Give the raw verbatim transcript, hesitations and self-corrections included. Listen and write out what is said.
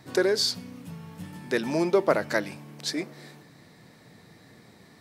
Tres del mundo para Cali, ¿sí?